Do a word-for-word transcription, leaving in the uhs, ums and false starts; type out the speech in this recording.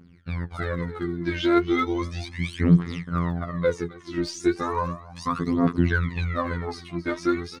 Après donc euh, déjà deux grosses discussions. Euh, bah, c'est, je, c'est un, c'est un photographe que j'aime énormément, c'est une personne aussi